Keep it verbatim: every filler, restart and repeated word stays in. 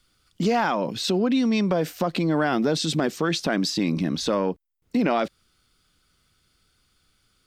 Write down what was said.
Yeah. So what do you mean by fucking around? This is my first time seeing him. So, you know, I've